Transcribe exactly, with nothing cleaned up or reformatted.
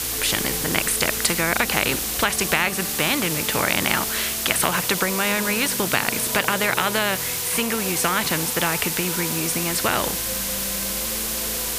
Option is the next step to go, okay, plastic bags are banned in Victoria now. Guess I'll have to bring my own reusable bags. But are there other single-use items that I could be reusing as well?